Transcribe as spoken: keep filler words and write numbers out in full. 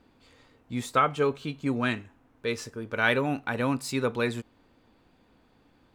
You stop Joe Keek, you win, basically. But I don't I don't see the Blazers